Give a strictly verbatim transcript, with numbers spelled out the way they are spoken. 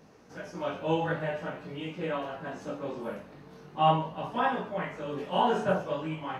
So much overhead, trying to communicate, all that kind of stuff goes away. Um, a final point, so all this stuff about lean mind